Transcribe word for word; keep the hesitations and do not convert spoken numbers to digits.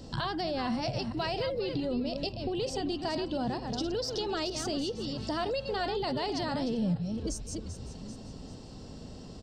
आ गया है एक वायरल वीडियो में एक पुलिस अधिकारी द्वारा जुलूस के माइक से ही धार्मिक नारे लगाए जा रहे हैं। इस